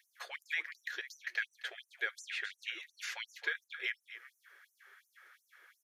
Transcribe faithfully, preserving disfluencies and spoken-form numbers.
grundlegend Kritik der Methoden der Psychiatrie folgte eben